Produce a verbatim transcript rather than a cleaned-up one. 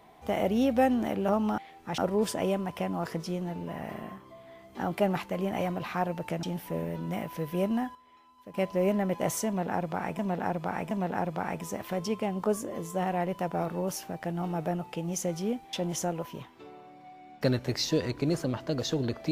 تقريبا اللي هم عشان الروس ايام ما كانوا واخدين او كانوا محتلين ايام الحرب كانوا في في فيينا، فكانت فيينا متقسمه لاربع اجزاء الاربع اجزاء الاربع اجزاء فدي كان جزء الظاهر عليه تبع الروس، فكان هم بنوا الكنيسه دي عشان يصلوا فيها. كانت الكنيسه محتاجه شغل كتير.